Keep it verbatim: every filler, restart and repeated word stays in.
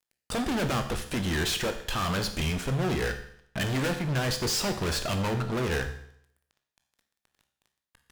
Something about the figure struck Tom as being familiar, and he recognized the cyclist a moment later.